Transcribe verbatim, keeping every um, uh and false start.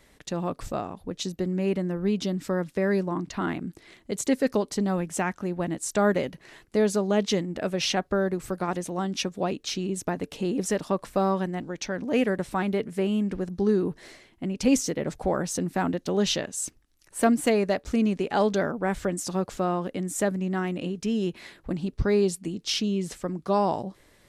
to Roquefort, which has been made in the region for a very long time. It's difficult to know exactly when it started. There's a legend of a shepherd who forgot his lunch of white cheese by the caves at Roquefort and then returned later to find it veined with blue, and he tasted it, of course, and found it delicious. Some say that Pliny the Elder referenced Roquefort in seventy-nine A D when he praised the cheese from Gaul.